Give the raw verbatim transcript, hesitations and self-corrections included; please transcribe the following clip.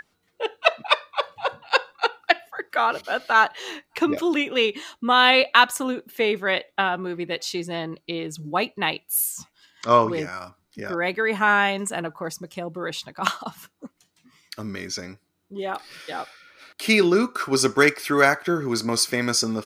I forgot about that completely. Yeah. My absolute favorite uh, movie that she's in is White Nights. Oh, with yeah. yeah. Gregory Hines and, of course, Mikhail Baryshnikov. Amazing. Yeah, yeah. Key Luke was a breakthrough actor who was most famous in the